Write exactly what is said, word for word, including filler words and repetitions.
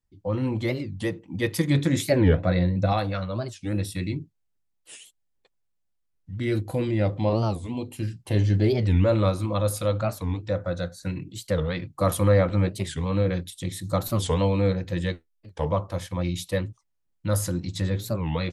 Onun gel, get- getir götür işlemini yapar yani. Daha iyi anlaman için öyle söyleyeyim. Bir yıl komi yapman lazım. O tür tecrübeyi edinmen lazım. Ara sıra garsonluk da yapacaksın. İşte böyle garsona yardım edeceksin. Onu öğreteceksin. Garson sonra onu öğretecek. Tabak taşımayı işte nasıl içecek sarılmayı